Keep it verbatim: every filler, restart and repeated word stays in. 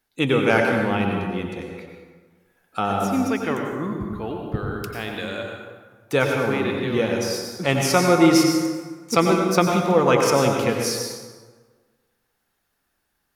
into a vacuum line into the intake. Um, it seems like a Rube Goldberg kind of definitely way to do yes. it. And some of these, some some people are like selling kits